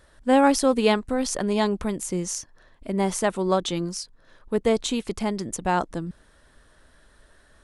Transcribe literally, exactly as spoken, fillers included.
There I saw the Empress and the young princes, in their several lodgings, with their chief attendants about them.